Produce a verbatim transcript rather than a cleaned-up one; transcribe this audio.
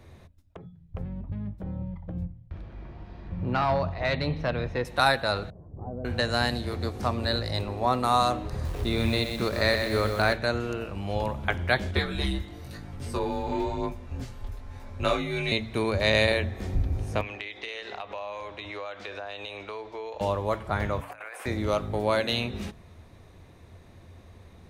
Now adding services title. I will design YouTube thumbnail in one hour. You need to add your title more attractively. So now you need to add some detail about you are designing logo or what kind of services you are providing.